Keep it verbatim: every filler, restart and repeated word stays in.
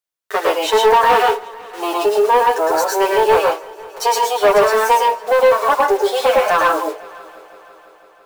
Connection है लेकिन मैं दोस्त नहीं है जिसकी वजह से मैं बहुत दुखी रहता हूँ।